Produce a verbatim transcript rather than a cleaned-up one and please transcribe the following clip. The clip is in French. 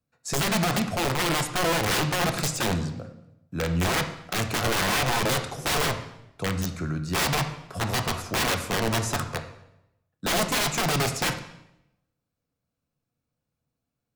Ces allégories provenant de l'inspirant dans le christianisme. L'agneau incarnera un être croyant, tandis que le diable prendra parfois la forme d'un serpent. La littérature monastique